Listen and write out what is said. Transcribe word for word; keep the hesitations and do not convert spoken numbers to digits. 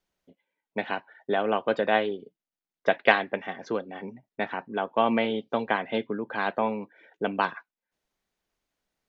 นะครับแล้วเราก็จะได้จัดการปัญหาส่วนนั้นนะครับเราก็ไม่ต้องการให้คุณลูกค้าต้องลำบาก